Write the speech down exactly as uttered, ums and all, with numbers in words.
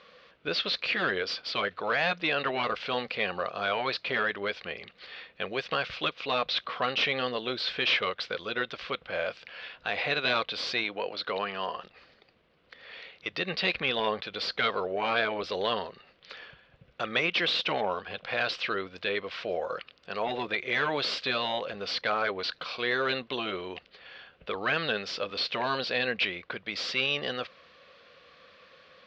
This was curious, so I grabbed the underwater film camera I always carried with me, and with my flip-flops crunching on the loose fish hooks that littered the footpath, I headed out to see what was going on. It didn't take me long to discover why I was alone. A major storm had passed through the day before, and although the air was still and the sky was clear and blue, the remnants of the storm's energy could be seen in the